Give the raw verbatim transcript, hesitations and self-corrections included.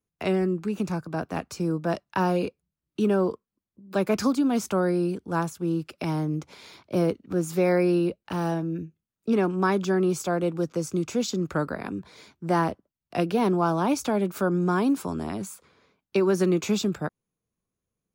and we can talk about that too. But I, you know, like I told you my story last week, and it was very, um, you know, my journey started with this nutrition program that, again, while I started for mindfulness, it was a nutrition program.